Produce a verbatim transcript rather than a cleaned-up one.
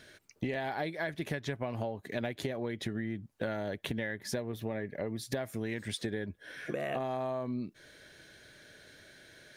Yeah, I, I have to catch up on Hulk, and I can't wait to read uh, Canary, because that was what I, I was definitely interested in. Man. Um,